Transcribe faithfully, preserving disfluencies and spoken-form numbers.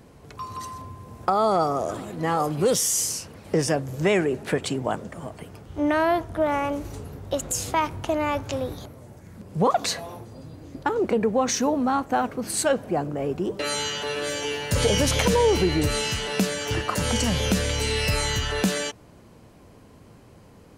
Ah, now this is a very pretty one, darling. No, Gran. It's fat and ugly. What? I'm going to wash your mouth out with soap, young lady. Whatever's come over you? I can't get over it.